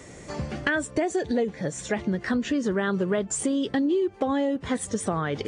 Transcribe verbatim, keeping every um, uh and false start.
As desert locusts threaten the countries around the Red Sea, a new biopesticide